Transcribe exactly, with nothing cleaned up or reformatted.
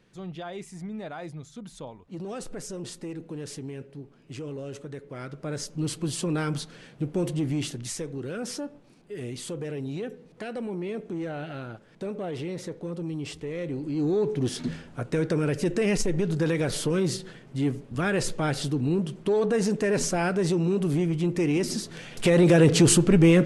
onde há esses minerais no subsolo. E nós precisamos ter o conhecimento geológico adequado para nos posicionarmos do ponto de vista de segurança e soberania. Cada momento, e a, a, tanto a agência quanto o Ministério e outros, até o Itamaraty, têm recebido delegações de várias partes do mundo, todas interessadas, e o mundo vive de interesses, querem garantir o suprimento.